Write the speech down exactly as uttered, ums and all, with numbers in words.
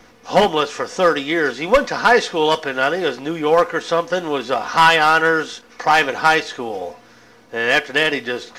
homeless for thirty years. He went to high school up in, I think it was New York or something, was a high honors private high school. And after that he just